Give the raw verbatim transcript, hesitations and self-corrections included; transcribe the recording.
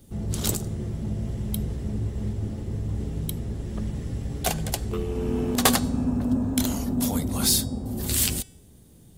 Pointless.